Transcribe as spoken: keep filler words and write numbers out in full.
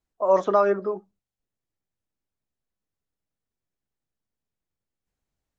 और सुनाओ एक दो।